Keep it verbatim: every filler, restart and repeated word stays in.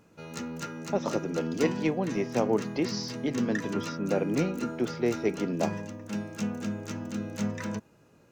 ad xedmen yal yiwen di taɣult-is ilmend n usnerni n tutlayt-agi-nneɣ.